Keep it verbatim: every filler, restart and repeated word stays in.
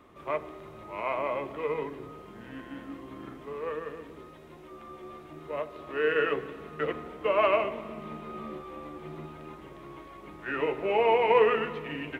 Was fehlt mir dann? Wer wollt ihn